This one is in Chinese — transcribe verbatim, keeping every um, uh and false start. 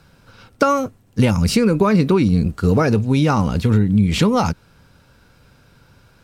当两性的关系都已经格外的不一样了，就是女生啊